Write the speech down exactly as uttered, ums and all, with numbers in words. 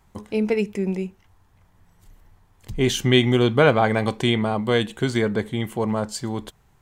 Okay. Én pedig Tündi. És még mielőtt belevágnánk a témába, egy közérdekű információt